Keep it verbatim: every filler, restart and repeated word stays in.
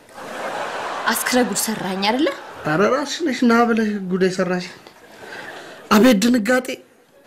አስክረ ጉድ ሰራኝ አይደለ አራራሽ ነሽ ና ብለህ ጉድ ሰራሽ አቤት ድንጋጤ